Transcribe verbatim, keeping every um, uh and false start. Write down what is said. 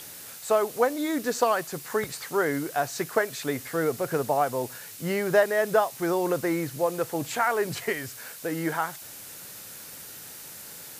So when you decide to preach through, uh, sequentially through a book of the Bible, you then end up with all of these wonderful challenges that you have